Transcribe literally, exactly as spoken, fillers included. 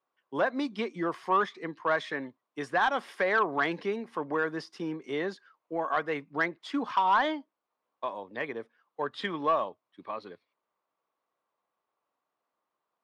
Let me get your first impression. Is that a fair ranking for where this team is, or are they ranked too high? Uh-oh, negative, or too low, too positive?